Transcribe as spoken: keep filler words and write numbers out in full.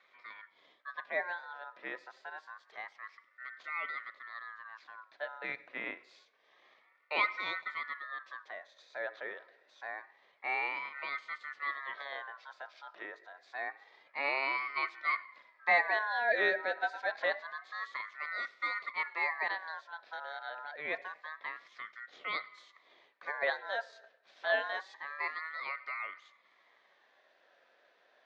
The relevant piece of citizens' taxes, majority of the communities in this ten-day case. Also, presented the answer test, sir, sir, sir. Uh, my sister's moving ahead, and she said she passed it, sir. Uh, that's good. But when you open the switch into the two-seats, when you think to get better at amusement community, you have to think of certain traits. Correctness, fairness, and living your doubts.